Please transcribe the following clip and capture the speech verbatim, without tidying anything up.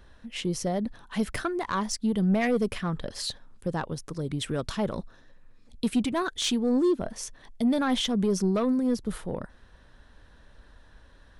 she said, "I have come to ask you to marry the Countess," for that was the lady's real title. "If you do not, she will leave us, and then I shall be as lonely as before."